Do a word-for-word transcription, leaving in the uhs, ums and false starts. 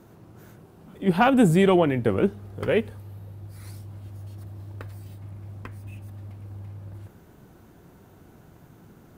you have the zero one interval, right.